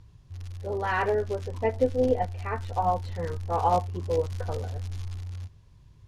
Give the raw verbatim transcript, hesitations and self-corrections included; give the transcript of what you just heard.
The latter was effectively a catch-all term for all people of color.